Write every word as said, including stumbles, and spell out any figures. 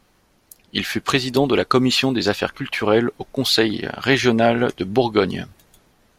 Il fut président de la commission des affaires culturelles au conseil régional de Bourgogne.